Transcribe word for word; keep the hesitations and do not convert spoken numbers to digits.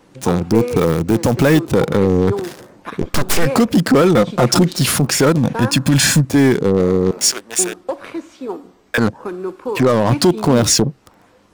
d'autres euh, des templates euh, un copie-colle, un truc qui fonctionne et tu peux le shooter euh, sur une S N L. Tu vas avoir un taux de conversion